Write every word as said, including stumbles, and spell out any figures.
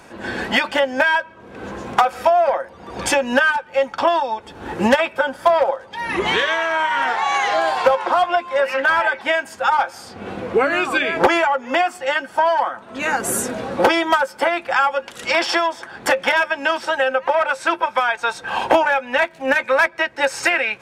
You cannot afford to not include Nathan Ford. Yeah. The public is not against us. Where is he? We are misinformed. Yes. We must take our issues to Gavin Newsom and the Board of Supervisors who have ne neglected this city